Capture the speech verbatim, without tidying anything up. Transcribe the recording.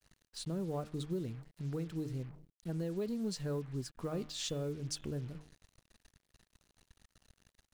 Snow White was willing and went with him, and their wedding was held with great show and splendour.